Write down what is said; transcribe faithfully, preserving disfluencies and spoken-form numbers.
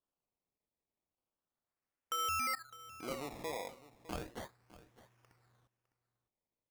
Level four.